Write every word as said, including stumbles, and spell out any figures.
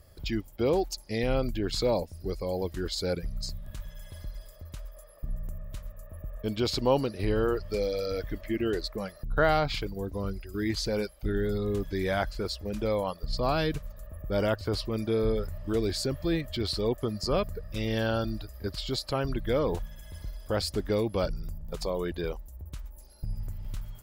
that you've built and yourself with all of your settings. In just a moment here, the computer is going to crash and we're going to reset it through the access window on the side. That access window really simply just opens up and it's just time to go. Press the go button. That's all we do.